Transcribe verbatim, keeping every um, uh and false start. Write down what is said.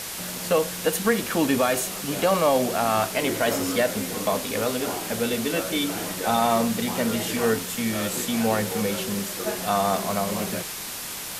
So that's a pretty cool device. We don't know uh, any prices yet about the availability, um, but you can be sure to see more information uh, on our YouTube.